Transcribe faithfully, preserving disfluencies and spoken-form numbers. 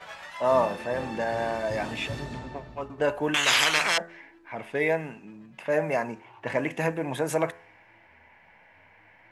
اه فاهم ده. يعني الشهادة ده كل حلقة حرفيا، فاهم يعني، تخليك تحب المسلسل